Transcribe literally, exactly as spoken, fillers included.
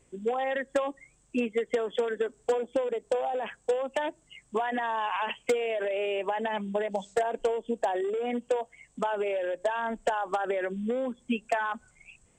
esfuerzo y se, se, por sobre todas las cosas van a hacer, eh, van a demostrar todo su talento, va a haber danza, va a haber música,